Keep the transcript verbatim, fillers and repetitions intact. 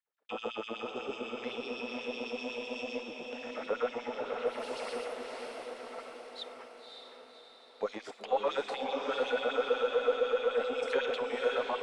وإذ قالت